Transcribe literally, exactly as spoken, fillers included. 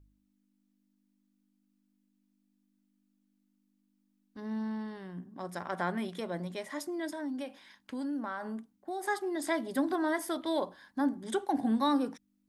음, 맞아. 아, 나는 이게 만약에 사십 년 사는 게 돈 많고 사십 년 살기 이 정도만 했어도 난 무조건 건강하게